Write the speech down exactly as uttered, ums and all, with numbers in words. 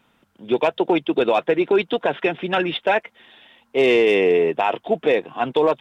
jokatuko dituk edo ateriko dituk azken finalistak e, da Arkupek antolatu